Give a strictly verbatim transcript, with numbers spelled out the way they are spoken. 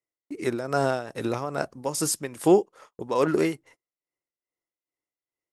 اللي انا اللي هو انا باصص من فوق وبقول له ايه،